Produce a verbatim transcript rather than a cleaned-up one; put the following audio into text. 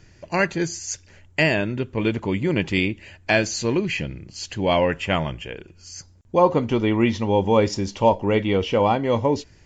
artists, and political unity as solutions to our challenges. Welcome to the Reasonable Voices Talk radio show. I'm your host,